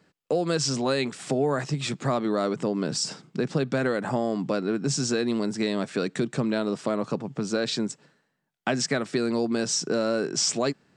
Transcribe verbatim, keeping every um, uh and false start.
Ole Miss is laying four. I think you should probably ride with Ole Miss. They play better at home, but this is anyone's game. I feel like could come down to the final couple of possessions. I just got a feeling Ole Miss uh, slight